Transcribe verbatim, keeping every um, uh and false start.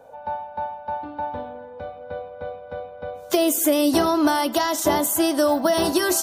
They say, oh my gosh, I see the way you